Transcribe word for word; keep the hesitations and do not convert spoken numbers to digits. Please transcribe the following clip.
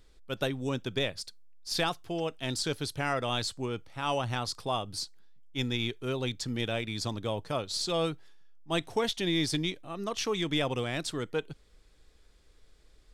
but they weren't the best. Southport and Surfers Paradise were powerhouse clubs in the early to mid-eighties on the Gold Coast. So my question is, and you, I'm not sure you'll be able to answer it, but